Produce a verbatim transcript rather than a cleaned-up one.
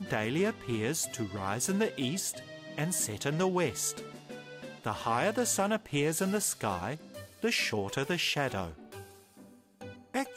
daily appears to rise in the east and set in the west. The higher the sun appears in the sky, the shorter the shadow.